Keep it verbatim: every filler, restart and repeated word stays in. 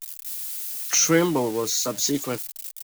Trimble was subsequently